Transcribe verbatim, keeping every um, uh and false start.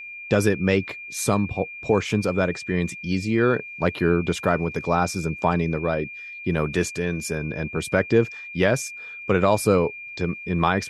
does it make some po- portions of that experience easier, like you're describing with the glasses and finding the right, you know, distance and, and perspective? Yes. But it also, to, in my experience,